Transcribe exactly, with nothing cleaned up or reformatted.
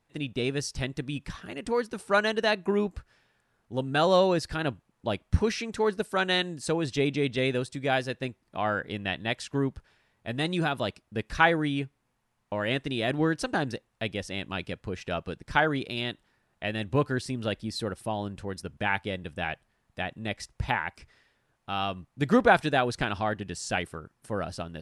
Anthony Davis tend to be kind of towards the front end of that group. LaMelo is kind of like pushing towards the front end. So is J J J. Those two guys, I think, are in that next group. And then you have like the Kyrie or Anthony Edwards. Sometimes I guess Ant might get pushed up, but the Kyrie, Ant, and then Booker seems like he's sort of fallen towards the back end of that that next pack. Um, the group after that was kind of hard to decipher for us on this